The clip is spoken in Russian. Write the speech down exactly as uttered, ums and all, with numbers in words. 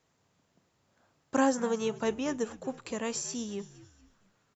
празднование победы в кубке россии